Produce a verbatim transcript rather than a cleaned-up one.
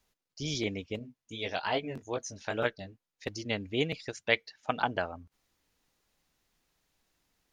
Diejenigen, die ihre eigenen Wurzeln verleugnen, verdienen wenig Respekt von anderen.